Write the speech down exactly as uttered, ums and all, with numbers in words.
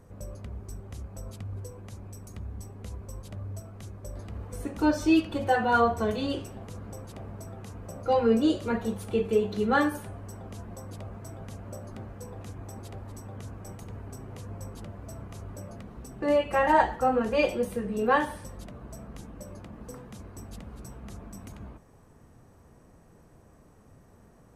少し毛束を取り、ゴムに巻きつけていきます。上からゴムで結びます。